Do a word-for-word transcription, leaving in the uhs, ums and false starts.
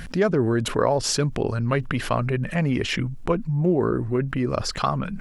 The other words were all simple and might be found in any issue, but more would be less common.